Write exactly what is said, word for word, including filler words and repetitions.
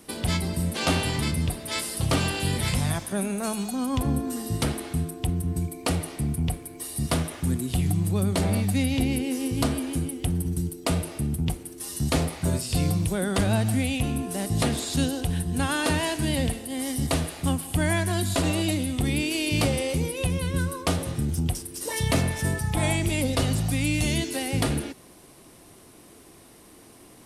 In the moment when you were revealed, 'cause you were a dream that you should not have been, a fantasy real. Gave me this beating, babe.